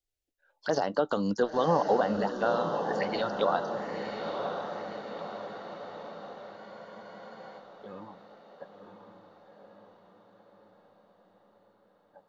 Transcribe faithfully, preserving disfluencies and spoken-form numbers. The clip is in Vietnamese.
Khách sạn có cần tư vấn không? Ủa bạn đặt ờ, khách sạn gì không? Chỗ ở thôi. Được không?